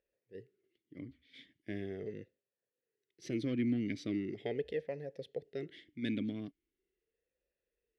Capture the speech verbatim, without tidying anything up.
Vi. Jag. Um, sen så har det många som har mycket erfarenhet av sporten, men de har